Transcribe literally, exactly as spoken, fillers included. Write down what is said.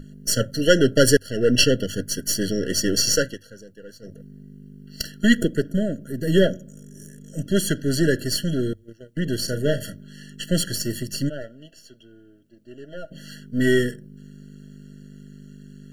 ça pourrait ne pas être un one-shot, en fait, cette saison. Et c'est aussi ça qui est très intéressant, quoi. Oui, complètement. Et d'ailleurs, on peut se poser la question de, aujourd'hui de savoir, enfin, je pense que c'est effectivement un mix de, de, d'éléments, mais